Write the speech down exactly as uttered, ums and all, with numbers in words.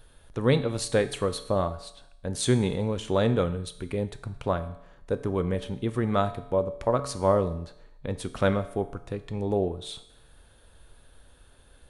The rent of estates rose fast, and soon the English landowners began to complain that they were met in every market by the products of Ireland, and to clamour for protecting laws.